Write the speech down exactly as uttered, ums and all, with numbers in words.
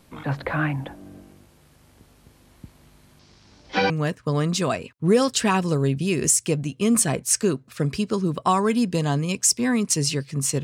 Just kind. With will enjoy. Real traveler reviews give the inside scoop from people who've already been on the experiences you're considering.